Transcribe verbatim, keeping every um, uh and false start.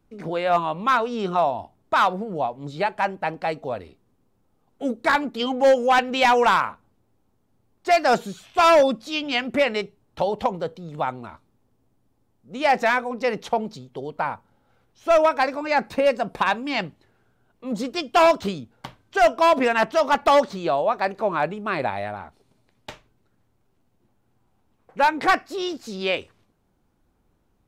会哦，贸易吼报复哦，唔是遐简单解决的，有工厂无原料啦，这就是所有晶圆片的头痛的地方啦。你也知影讲这个冲击多大，所以我甲你讲要贴着盘面，唔是伫赌气，做股票若做甲赌气哦，我甲你讲啊，你莫来啊啦。人较积极的，